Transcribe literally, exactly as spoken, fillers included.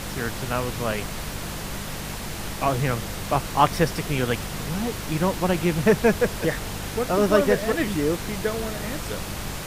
shirts, and I was like, oh, you know, autistic, and you're like, what? You don't want to give? Yeah. What's I was the like, that's an interview if you don't want to answer?